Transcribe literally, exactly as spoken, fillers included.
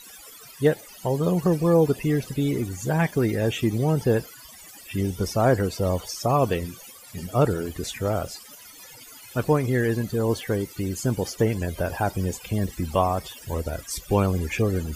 Yet, although her world appears to be exactly as she'd want it, she is beside herself, sobbing in utter distress. My point here isn't to illustrate the simple statement that happiness can't be bought, or that spoiling your children is